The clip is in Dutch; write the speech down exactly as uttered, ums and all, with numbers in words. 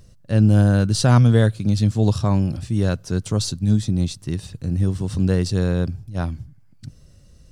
En uh, de samenwerking is in volle gang via het uh, Trusted News Initiative. En heel veel van deze ja,